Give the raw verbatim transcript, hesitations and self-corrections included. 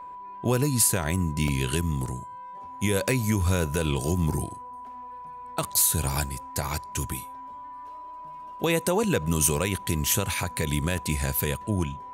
وليس عندي غمر. يا أيها ذا الغمر أقصر عن التعتب. ويتولى ابن زريق شرح كلماتها فيقول: